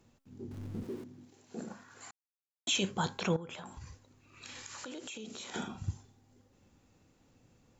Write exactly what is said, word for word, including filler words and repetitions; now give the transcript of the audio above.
Щи патруль. Включить.